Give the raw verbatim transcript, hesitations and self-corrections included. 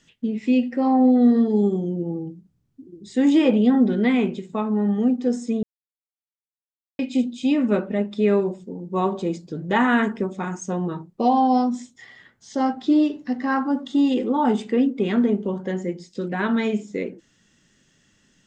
e ficam sugerindo, né, de forma muito assim repetitiva para que eu volte a estudar, que eu faça uma pós. Só que acaba que, lógico, eu entendo a importância de estudar, mas